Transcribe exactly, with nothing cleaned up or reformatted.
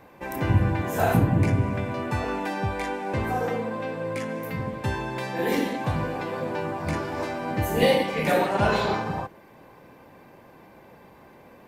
Ini tiga matahari.